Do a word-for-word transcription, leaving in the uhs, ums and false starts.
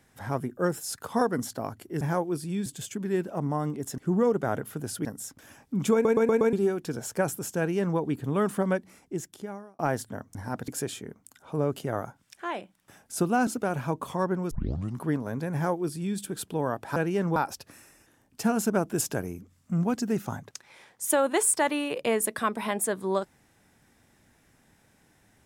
how the Earth's carbon stock is how it was used, distributed among its who wrote about it for this weekend. Joining the video to discuss the study and what we can learn from it is Chiara Eisner, Happy Six Issue. Hello, Chiara. Hi. So last about how carbon was formed in Greenland and how it was used to explore our study and west. Tell us about this study. What did they find? So this study is a comprehensive look